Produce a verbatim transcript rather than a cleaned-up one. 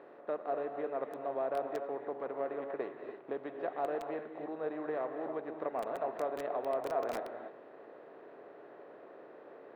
Arabia നടത്തുന്ന വാരാന്ത്യ photo പരിപാടികൾക്കിടെ ലഭിച്ച Arabian കുറുനരിയുടെ അപൂർവ ചിത്രമാണ് നൗഷാദിനെ അവാർഡിന് അർഹനാക്കിയത്.